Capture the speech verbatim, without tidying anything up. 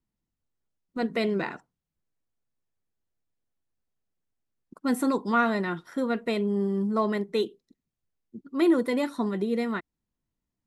มันเป็นแบบมันสนุกมากเลยนะคือมันเป็นโรแมนติกไม่รู้จะเรียกคอมเมดี้ได้ไหม